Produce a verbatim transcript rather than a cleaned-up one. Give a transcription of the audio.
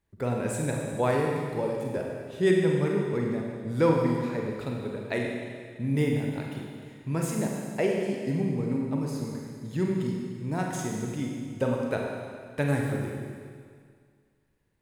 ꯗꯨꯀꯥꯟ ꯑꯁꯤꯅ ꯋꯥꯏꯌꯔꯒꯤ ꯀ꯭ꯋꯥꯂꯤꯇꯤꯗ ꯍꯦꯟꯅ ꯃꯔꯨ ꯑꯣꯏꯅ ꯂꯧꯏ ꯍꯥꯏꯕ ꯈꯪꯕꯗ ꯑꯩ ꯅꯦꯅꯥ ꯇꯥꯈꯤ꯫ ꯃꯁꯤꯅ ꯑꯩꯒꯤ ꯏꯃꯨꯡ-ꯃꯅꯨꯡ ꯑꯃꯁꯨꯡ ꯌꯨꯝꯒꯤ ꯉꯥꯛ-ꯁꯦꯟꯕꯒꯤꯗꯃꯛꯇ ꯇꯉꯥꯏꯐꯗꯦ꯫